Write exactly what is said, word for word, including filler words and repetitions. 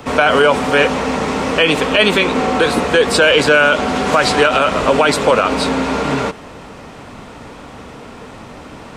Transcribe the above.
battery off of it, anything, anything that's, that uh, is a, basically a, a waste product.